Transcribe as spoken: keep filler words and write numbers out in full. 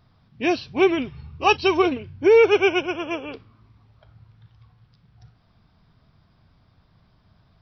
Yes, women! Lots of women!